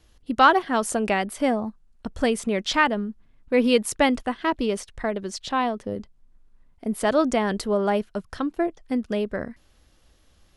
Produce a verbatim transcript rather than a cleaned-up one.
He bought a house on Gad's Hill, a place near Chatham, where he had spent the happiest part of his childhood, and settled down to a life of comfort and labor.